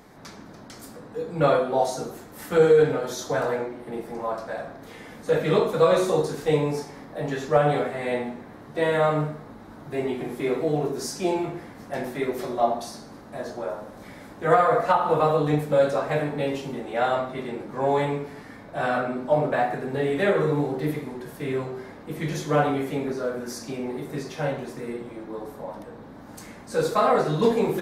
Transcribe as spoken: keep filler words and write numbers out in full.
no loss of fur, no swelling, anything like that. So if you look for those sorts of things and just run your hand down, then you can feel all of the skin and feel for lumps as well. There are a couple of other lymph nodes I haven't mentioned in the armpit, in the groin, um, on the back of the knee. They're a little more difficult to feel. If you're just running your fingers over the skin, if there's changes there, you will find it. So as far as looking for